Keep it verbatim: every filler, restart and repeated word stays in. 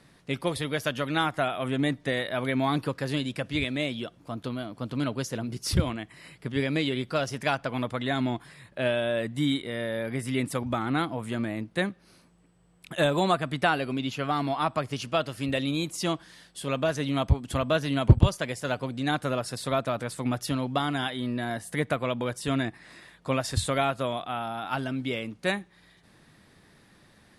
Nel corso di questa giornata ovviamente avremo anche occasione di capire meglio, quantomeno, quantomeno questa è l'ambizione, capire meglio di cosa si tratta quando parliamo eh, di eh, resilienza urbana, ovviamente. Eh, Roma Capitale, come dicevamo, ha partecipato fin dall'inizio sulla base di una, sulla base di una proposta che è stata coordinata dall'assessorato alla trasformazione urbana in eh, stretta collaborazione con l'assessorato eh, all'ambiente.